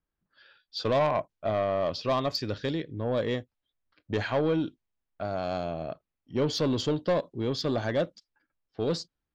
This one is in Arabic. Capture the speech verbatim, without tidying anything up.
صراع آه صراع نفسي داخلي ان هو ايه، بيحاول آه يوصل لسلطة ويوصل لحاجات في وسط